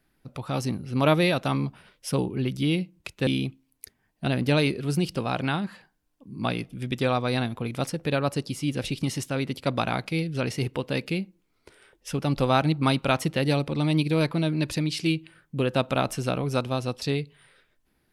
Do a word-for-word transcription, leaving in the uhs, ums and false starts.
pocházím z Moravy a tam jsou lidi, kteří, já nevím, dělají v různých továrnách, mají, vydělávají, já nevím, kolik, dvacet, dvacet pět tisíc a všichni si staví teďka baráky, vzali si hypotéky, jsou tam továrny, mají práci teď, ale podle mě nikdo jako ne, nepřemýšlí, bude ta práce za rok, za dva, za tři,